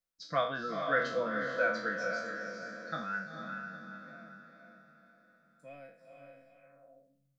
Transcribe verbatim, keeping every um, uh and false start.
It's probably the oh, rich one. That's racist. Come on.